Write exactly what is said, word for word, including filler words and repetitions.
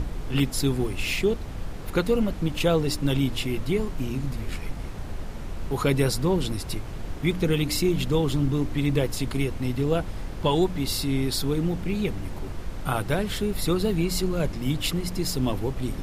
лицевой счет, в котором отмечалось наличие дел и их движение. Уходя с должности, Виктор Алексеевич должен был передать секретные дела по описи своему преемнику, а дальше все зависело от личности самого преемника.